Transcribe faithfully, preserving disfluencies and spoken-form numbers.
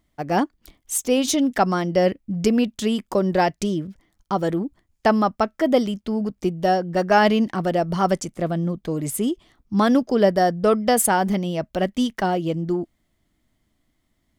ಆಗ station commander Dmitry Kondratyev ಅವರು ತಮ್ಮ ಪಕ್ಕದಲ್ಲಿ ತೂಗುತ್ತಿದ್ದ ಗಗಾರಿನ್ ಅವರ ಭಾವಚಿತ್ರವನ್ನು ತೋರಿಸಿ ಮನುಕುಲದ ದೊಡ್ಡ ಸಾಧನೆಯ ಪ್ರತೀಕ ಎಂದು